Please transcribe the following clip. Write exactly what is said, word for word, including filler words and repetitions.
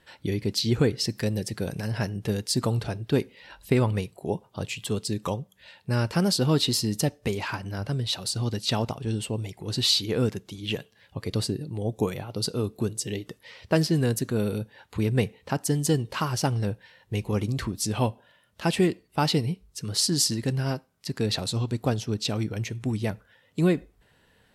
有一个机会是跟了这个南韩的志工团队飞往美国、啊、去做志工。那他那时候其实在北韩啊，他们小时候的教导就是说美国是邪恶的敌人， OK 都是魔鬼啊，都是恶棍之类的。但是呢，这个朴妍美她真正踏上了美国领土之后，她却发现诶，怎么事实跟她这个小时候被灌输的教育完全不一样。因为